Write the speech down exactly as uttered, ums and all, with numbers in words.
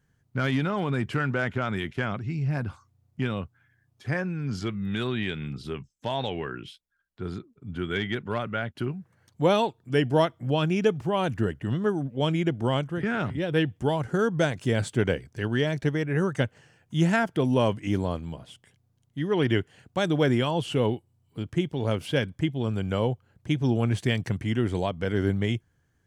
Now, you know, when they turned back on the account, he had, you know, tens of millions of followers. Does do they get brought back too? Well, they brought Juanita Broaddrick. Do you remember Juanita Broaddrick? Yeah. Yeah, they brought her back yesterday. They reactivated her account. You have to love Elon Musk. You really do. By the way, they also, the people have said, people in the know, people who understand computers a lot better than me,